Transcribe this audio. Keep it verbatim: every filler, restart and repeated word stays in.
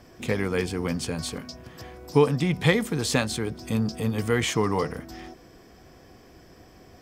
Keter laser wind sensor, will indeed pay for the sensor in, in a very short order.